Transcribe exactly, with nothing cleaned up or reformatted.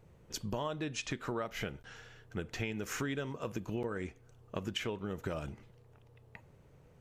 It's bondage to corruption, and obtain the freedom of the glory of the children of God.